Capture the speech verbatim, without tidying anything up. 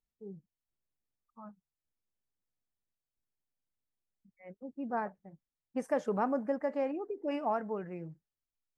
हम्म, कौन? रहने की बात है? किसका? शुभा मुद्गल का कह रही हो कि कोई और बोल रही हो?